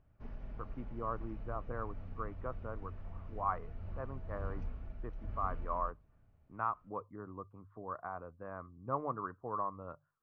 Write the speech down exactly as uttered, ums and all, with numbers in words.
for P P R leagues out there, which is great. Gus Edwards, quiet. Seven carries, fifty-five yards. Not what you're looking for out of them. No one to report on the